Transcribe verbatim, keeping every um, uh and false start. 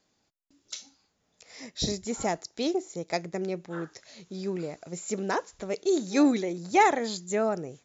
шестьдесят пенсия когда мне будет юлия восемнадцатого июля я рожденный